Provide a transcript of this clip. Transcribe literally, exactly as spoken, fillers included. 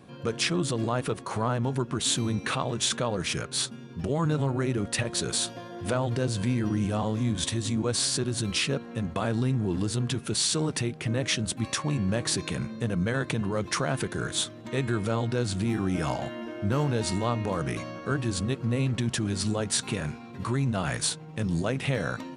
but chose a life of crime over pursuing college scholarships. Born in Laredo, Texas, Valdez Villarreal used his U S citizenship and bilingualism to facilitate connections between Mexican and American drug traffickers. Edgar Valdez Villarreal, known as La Barbie, earned his nickname due to his light skin, green eyes, and light hair.